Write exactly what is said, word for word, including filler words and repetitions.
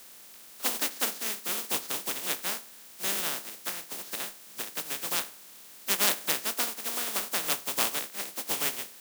Phong cách sân si với cuộc sống của những người khác nên là gì ai cũng sẽ để tâm đến các bạn. Vì vậy để gia tăng cái may mắn tài lộc và bảo vệ cái hạnh phúc của mình ấy,